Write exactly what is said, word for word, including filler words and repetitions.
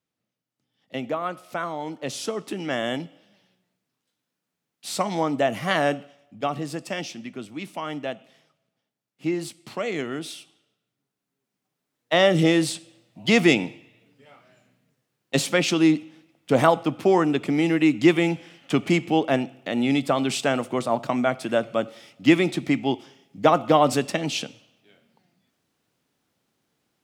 And God found a certain man, someone that had got his attention, because we find that his prayers and his giving, especially to help the poor in the community, giving to people, and, and you need to understand, of course, I'll come back to that, but giving to people got God's attention.